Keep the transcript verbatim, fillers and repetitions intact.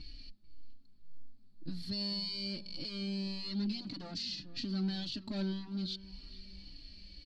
ומגן קדוש, שזה אומר שכל